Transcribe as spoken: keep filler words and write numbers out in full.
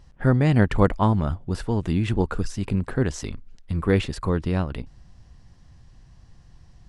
Her manner toward Alma was full of the usual Kosekin courtesy and gracious cordiality.